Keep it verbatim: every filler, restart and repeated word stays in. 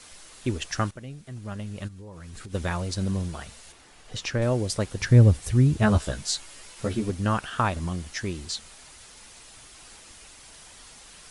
He was trumpeting and running and roaring through the valleys in the moonlight. His trail was like the trail of three elephants, for he would not hide among the trees.